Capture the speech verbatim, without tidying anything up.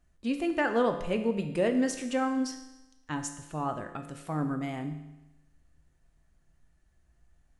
"Do you think that little pig will be good, Mister Jones?" asked the father of the farmer man.